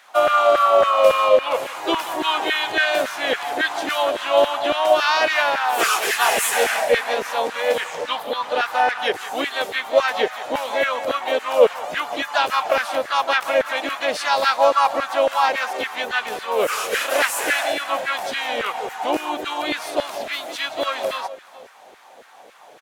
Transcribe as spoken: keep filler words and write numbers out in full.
どこde desce e tio Jojo Arias. A intervenção dele no contra-ataque. William Bigode correu, dominou. Viu que dava pra chutar, mas preferiu deixar lá rolar pro John Arias, que finalizou. Rasteirinho no cantinho. Tudo isso aos vinte e dois do